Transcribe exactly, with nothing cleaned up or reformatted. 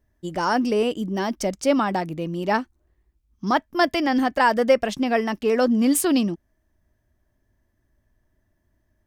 ಈಗಾಗ್ಲೇ ಇದ್ನ ಚರ್ಚೆ ಮಾಡಾಗಿದೆ ಮೀರಾ! ಮತ್ಮತ್ತೆ ನನ್ಹತ್ರ ಅದದೇ ಪ್ರಶ್ನೆಗಳ್ನ ಕೇಳೋದ್ ನಿಲ್ಸು ನೀನು.